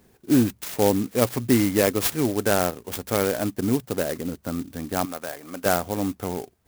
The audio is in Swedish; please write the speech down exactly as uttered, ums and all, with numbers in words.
ut från, ja, förbi Jägersro där, och så tar jag inte motorvägen utan den gamla vägen, men där håller de på